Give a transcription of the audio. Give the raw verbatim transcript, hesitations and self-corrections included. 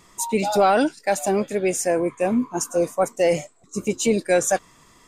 spiritual, că asta nu trebuie să uităm. Asta e foarte dificil, că s-a